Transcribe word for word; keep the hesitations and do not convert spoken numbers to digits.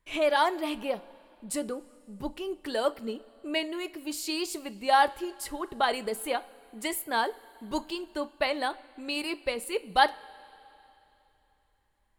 ਹੈਰਾਨ ਰਹਿ ਗਿਆ ਜਦੋਂ ਬੁਕਿੰਗ ਕਲਰਕ ਨੇ ਮੈਨੂੰ ਇੱਕ ਵਿਸ਼ੇਸ਼ ਵਿਦਿਆਰਥੀ ਛੋਟ ਬਾਰੇ ਦੱਸਿਆ ਜਿਸ ਨਾਲ ਬੁਕਿੰਗ ਤੋਂ ਪਹਿਲਾਂ ਮੇਰੇ ਪੈਸੇ ਬਚ